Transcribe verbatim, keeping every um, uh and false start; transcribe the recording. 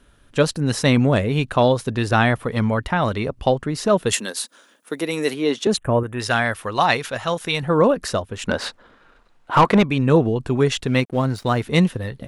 Just in the same way, he calls the desire for immortality a paltry selfishness, forgetting that he has just called the desire for life a healthy and heroic selfishness. How can it be noble to wish to make one's life infinite